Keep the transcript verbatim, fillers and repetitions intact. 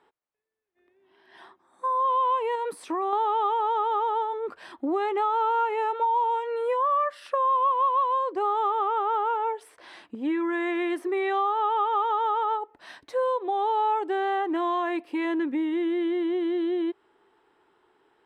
I am strong when I am on your shoulders. You raise me up to more than I can be.